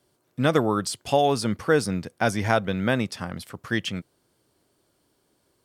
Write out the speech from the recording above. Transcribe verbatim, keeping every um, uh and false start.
In other words, Paul is imprisoned as he had been many times for preaching.